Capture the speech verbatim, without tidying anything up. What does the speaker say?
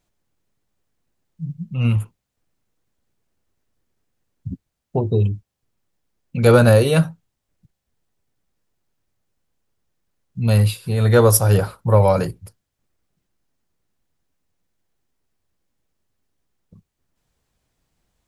امم اوكي. إجابة نهائية. ماشي، هي الإجابة صحيحة، برافو عليك.